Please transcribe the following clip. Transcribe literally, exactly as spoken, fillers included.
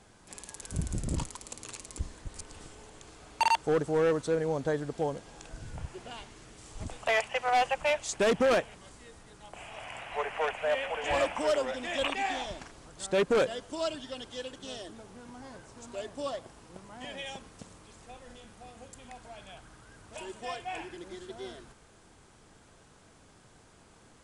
forty-four Edward seventy-one, taser deployment. Clear, supervisor, clear. Stay put. forty-four, Sam, twenty-one. Stay put or you're going to get it again. Stay put. Stay put or you're going to get it again. Stay put. Get him. Just cover him. Hook him up right now. Stay put or you're going to get it again.